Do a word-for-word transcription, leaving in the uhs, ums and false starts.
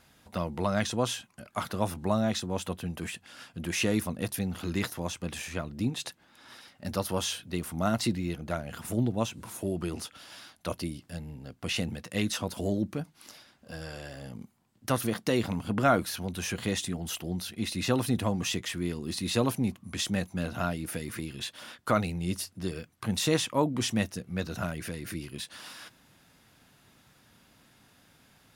Nou, het belangrijkste was, achteraf het belangrijkste was dat hun dossier, het dossier van Edwin gelicht was bij de sociale dienst. En dat was de informatie die er daarin gevonden was. Bijvoorbeeld dat hij een patiënt met aids had geholpen. Uh, dat werd tegen hem gebruikt. Want de suggestie ontstond, is hij zelf niet homoseksueel? Is hij zelf niet besmet met het H I V-virus? Kan hij niet de prinses ook besmetten met het H I V-virus?